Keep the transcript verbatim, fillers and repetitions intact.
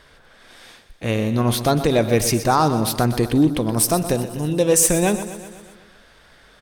E nonostante le avversità, nonostante tutto, nonostante non deve essere neanche